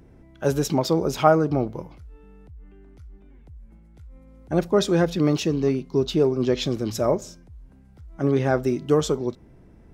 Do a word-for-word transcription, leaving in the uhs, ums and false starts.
as this muscle is highly mobile. And of course, we have to mention the gluteal injections themselves. And we have the dorsogluteal